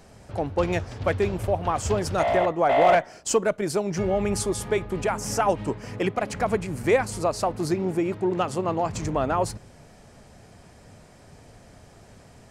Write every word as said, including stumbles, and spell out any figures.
Acompanha, vai ter informações na tela do agora sobre a prisão de um homem suspeito de assalto. Ele praticava diversos assaltos em um veículo na zona norte de Manaus.